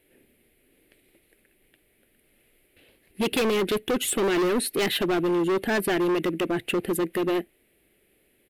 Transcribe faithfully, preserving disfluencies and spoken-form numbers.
የኬንያ ጀቶች ሶማሊያ ውስጥ ያሸባብን ይዞታ ዛሬ መደብደባቸው ተዘገበ።